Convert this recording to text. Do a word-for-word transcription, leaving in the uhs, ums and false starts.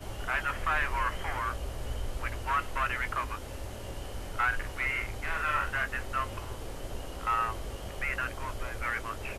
Either five or four with one body recovered. And we gather that this number um, may not go by very much.